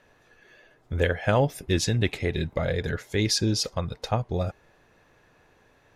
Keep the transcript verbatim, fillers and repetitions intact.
Their health is indicated by their faces on the top left.